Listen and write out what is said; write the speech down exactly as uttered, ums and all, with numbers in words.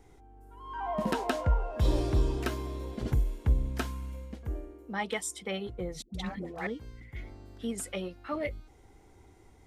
My guest today is John Riley. He's a poet,